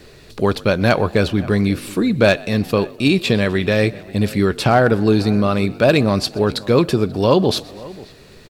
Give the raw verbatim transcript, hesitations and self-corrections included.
Sportsbet Network, as we bring you free bet info each and every day. And if you are tired of losing money betting on sports, go to the Global